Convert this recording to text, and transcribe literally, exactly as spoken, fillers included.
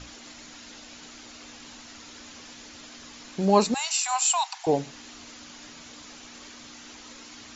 Можно еще шутку?